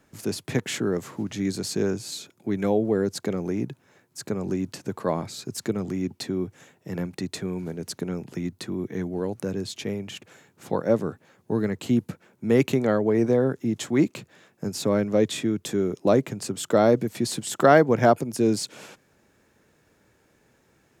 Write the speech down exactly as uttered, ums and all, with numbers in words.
this picture of who Jesus is, we know where it's going to lead. It's going to lead to the cross. It's going to lead to an empty tomb, and it's going to lead to a world that is changed forever. We're going to keep making our way there each week, and so I invite you to like and subscribe. If you subscribe, what happens is